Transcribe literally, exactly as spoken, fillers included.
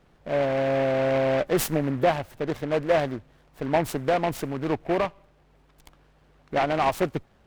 آه اسمه من ذهب في تاريخ النادي الاهلي في المنصب ده، منصب مدير الكوره. يعني انا عاصرت